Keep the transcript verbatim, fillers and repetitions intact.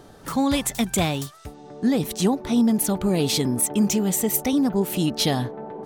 Call it a day. Lift your payments operations into a sustainable future.